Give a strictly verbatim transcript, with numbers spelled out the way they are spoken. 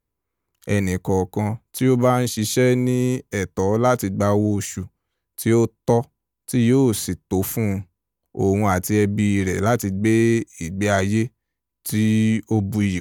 Ẹnì kọ̀ọ̀kan tí ó bá ń ṣiṣẹ́ ní ẹ̀tọ́ láti gba owó oṣù tí ó tọ́ tí yóò sì tó fún òun àti ẹbí rẹ̀ láti gbé ìgbé ayé tí ó buyì